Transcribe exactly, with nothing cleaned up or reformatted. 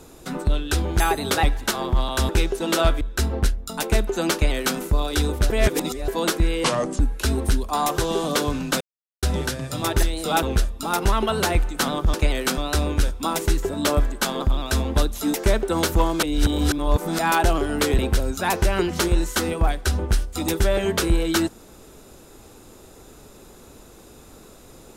Daddy liked you, uh-huh. Kept to love you. I kept on caring for you. Every first day I took you to our home. So my mama liked you, uh-huh. Caring. My sister loved you, uh-huh. But you kept on for me. Often I don't really, cause I can't really say why. To the very day you